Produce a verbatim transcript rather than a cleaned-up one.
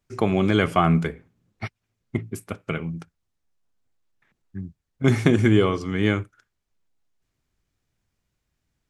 Como un elefante, esta pregunta. Dios mío.